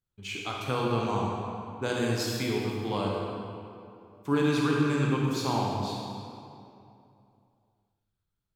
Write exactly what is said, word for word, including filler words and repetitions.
Akeldama, that is, field of blood. For it is written in the book of Psalms,